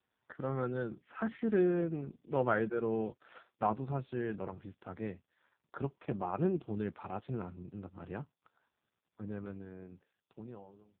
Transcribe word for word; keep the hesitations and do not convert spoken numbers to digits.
그러면은 사실은 너 말대로 나도 사실 너랑 비슷하게 그렇게 많은 돈을 바라지는 않는단 말이야. 왜냐면은 돈이 어느 정도